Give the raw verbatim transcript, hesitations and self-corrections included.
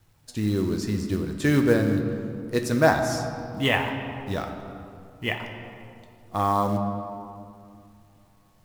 to you as he's doing a tube, and it's a mess. Yeah. Yeah. Yeah. Um,